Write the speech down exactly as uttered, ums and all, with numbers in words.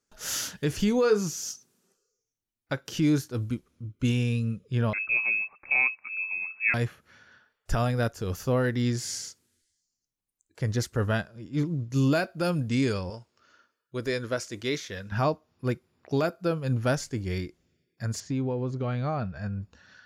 If he was accused of be- being, you know, life, telling that to authorities can just prevent. You let them deal with the investigation. Help, like, let them investigate and see what was going on, and